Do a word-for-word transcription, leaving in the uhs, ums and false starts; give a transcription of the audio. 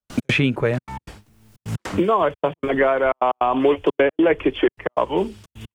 cinque? No, è stata una gara molto bella che cercavo